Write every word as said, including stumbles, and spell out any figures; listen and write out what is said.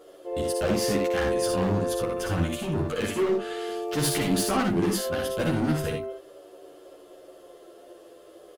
It's basic and it's old, it's got a tiny keyboard, but if you're just getting started with this, that's better than nothing.